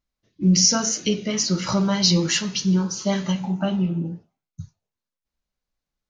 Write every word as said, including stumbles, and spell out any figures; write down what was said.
Une sauce épaisse au fromage et aux champignons sert d'accompagnement.